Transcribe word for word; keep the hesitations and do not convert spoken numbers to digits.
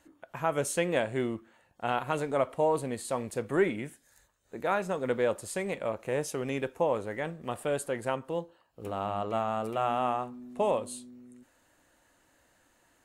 have a singer who uh, hasn't got a pause in his song to breathe, the guy's not going to be able to sing it, okay? So we need a pause. Again, my first example, la, la, la, pause.